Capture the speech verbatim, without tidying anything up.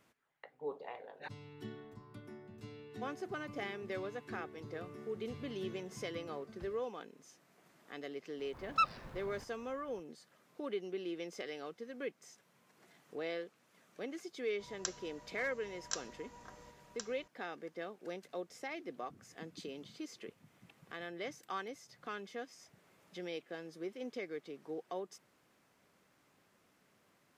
Goat Island. Once upon a time, there was a carpenter who didn't believe in selling out to the Romans. And a little later, there were some Maroons who didn't believe in selling out to the Brits. Well, when the situation became terrible in his country, the great carpenter went outside the box and changed history. And unless honest, conscious Jamaicans with integrity go out